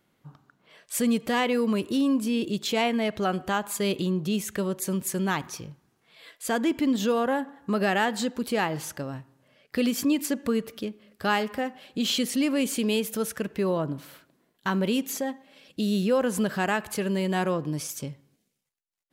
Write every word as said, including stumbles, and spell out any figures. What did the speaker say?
Санитариумы Индии и чайная плантация индийского Цинциннати, сады Пинджора Магараджи Путиальского, колесница пытки, калька и счастливое семейство скорпионов, Амрица и ее разнохарактерные народности.